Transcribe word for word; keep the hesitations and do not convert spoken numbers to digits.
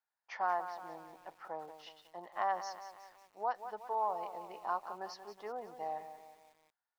Tribesmen approached and asked what the boy and the alchemist were doing there.